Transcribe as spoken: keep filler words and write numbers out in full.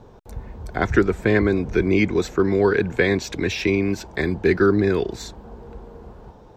After the famine, the need was for more advanced machines and bigger mills.